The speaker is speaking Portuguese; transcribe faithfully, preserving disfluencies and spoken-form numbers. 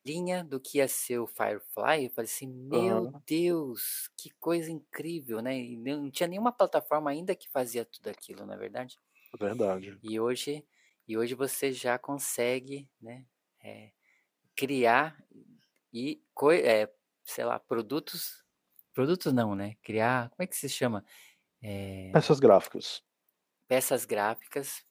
Linha do que ia ser o Firefly, eu falei assim: "Meu Aham. Deus, que coisa incrível", né, e não tinha nenhuma plataforma ainda que fazia tudo aquilo, não é verdade? Verdade. E hoje e hoje você já consegue, né, eh, criar e coi eh, sei lá, produtos produtos não, né, criar como é que se chama? Eh Peças gráficas. Peças gráficas